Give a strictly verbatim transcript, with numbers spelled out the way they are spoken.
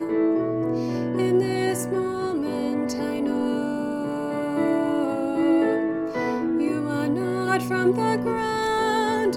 In this moment I know you are not from the ground.